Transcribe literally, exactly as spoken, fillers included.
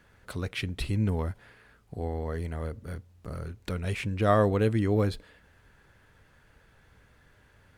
collection tin or, or you know, a, a, a donation jar or whatever. You always